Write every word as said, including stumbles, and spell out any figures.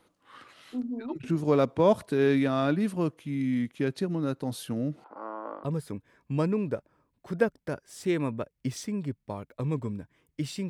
Et donc Mhm. j'ouvre la porte et il y a un livre qui qui attire mon attention. ꯑꯃꯁꯨꯡ ꯃꯅꯨꯡꯗ ꯈꯨꯗꯛꯇ ꯁꯦꯝꯃꯕ ꯏꯁꯤꯡꯒꯤ ꯄꯥꯔꯛ ꯑꯃꯒꯨꯝꯅ ꯏꯁꯤꯡ